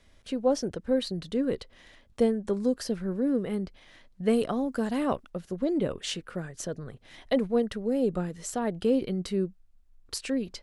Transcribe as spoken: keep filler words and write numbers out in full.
She wasn't the person to do it. Then the looks of her room, and they all got out of the window, she cried suddenly, and went away by the side gate into street.